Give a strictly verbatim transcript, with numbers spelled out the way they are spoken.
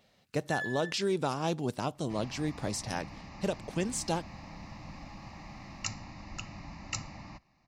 Get that luxury vibe without the luxury price tag. Hit up quince dot com.